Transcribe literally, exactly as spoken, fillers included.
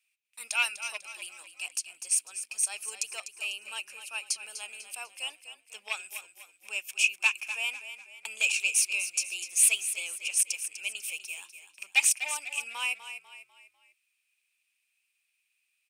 And I'm probably not getting this one because I've already got a Microfighter Millennium Falcon, the one with Chewbacca in, and literally it's going to be the same build, just different minifigure. The best one in my